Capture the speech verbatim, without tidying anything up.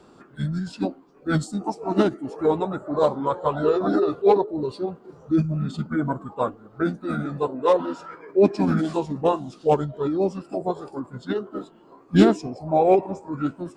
Inicio de distintos proyectos que van a mejorar la calidad de vida de toda la población del municipio de Marquetalia. veinte viviendas rurales, ocho viviendas urbanas, cuarenta y dos estufas de coeficientes, y eso, sumado a otros proyectos